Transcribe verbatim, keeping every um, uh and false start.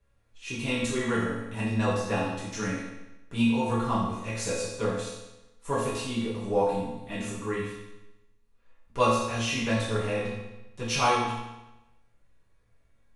She came to a river and knelt down to drink, being overcome with excess of thirst, for fatigue of walking and for grief. But as she bent her head, the child